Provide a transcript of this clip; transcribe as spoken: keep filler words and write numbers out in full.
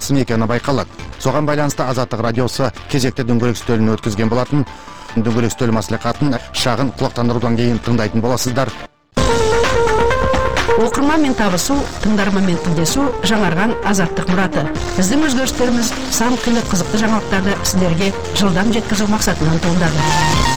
экени байкалат. Соған байланысты Азаттык радиосу кезекте дөңгөлөк үстөлүн өткізген болатын. Дөңгөлөк үстөл маслихатын шағын құлақтандырудан кейін тыңдайтын боласыздар. Оқырманмен табысу, тыңдарманмен тілдесу жаңарған Азаттык мұраты. Біздің өзгерістеріміз сан қилы қызықты жаңалықтарды сіздерге жылдам жеткізу мақсатынан туындады.